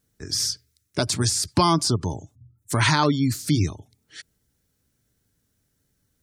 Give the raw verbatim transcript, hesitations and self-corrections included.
that's responsible for how you feel.